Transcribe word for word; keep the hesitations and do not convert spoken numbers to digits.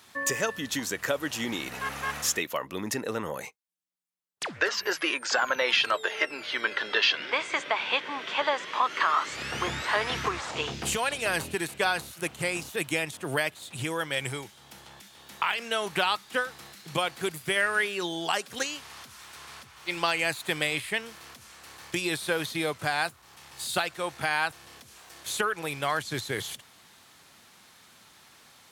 to help you choose the coverage you need. State Farm, Bloomington, Illinois. This is the examination of the hidden human condition. This is the Hidden Killers podcast with Tony Bruschi. Joining us to discuss the case against Rex Heuermann, who I'm no doctor, but could very likely, in my estimation, be a sociopath, psychopath, certainly narcissist.